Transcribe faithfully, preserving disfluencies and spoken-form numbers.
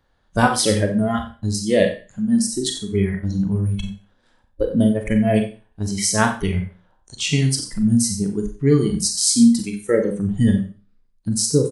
Vavasor had not as yet commenced his career as an orator, but night after night, as he sat there, the chance of commencing it with brilliance seemed to be further from him, and still